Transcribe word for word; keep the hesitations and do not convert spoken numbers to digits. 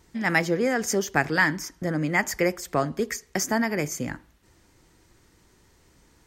La majoria dels seus parlants, denominats grecs pòntics, estan a Grècia.